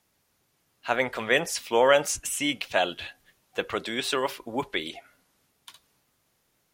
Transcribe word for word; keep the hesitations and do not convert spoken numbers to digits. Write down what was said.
Having convinced Florence Ziegfeld, the producer of Whoopee!